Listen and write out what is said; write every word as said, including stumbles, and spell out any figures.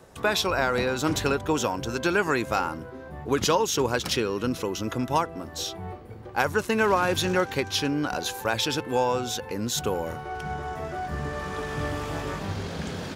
special areas until it goes on to the delivery van, which also has chilled and frozen compartments. Everything arrives in your kitchen as fresh as it was in store.